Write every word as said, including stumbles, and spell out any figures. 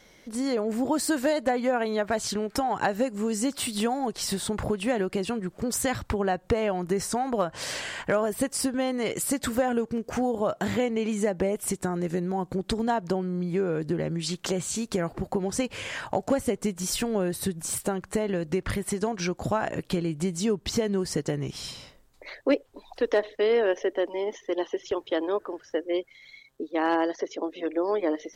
On vous recevait d'ailleurs il n'y a pas si longtemps avec vos étudiants qui se sont produits à l'occasion du concert pour la paix en décembre. Alors cette semaine s'est ouvert le concours Reine Elisabeth. C'est un événement incontournable dans le milieu de la musique classique. Alors pour commencer, en quoi cette édition se distingue-t-elle des précédentes ? Je crois qu'elle est dédiée au piano cette année. Oui, tout à fait. Cette année, c'est la session piano, comme vous savez. Il y a la session violon, il y a la session